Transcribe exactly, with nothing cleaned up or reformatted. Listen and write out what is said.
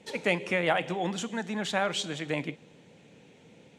Ik denk, uh, ja, ik doe onderzoek naar dinosaurussen, dus ik denk, ik